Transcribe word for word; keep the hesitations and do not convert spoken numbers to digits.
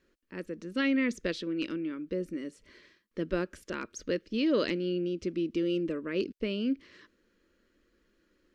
as a designer, especially when you own your own business, the buck stops with you and you need to be doing the right thing.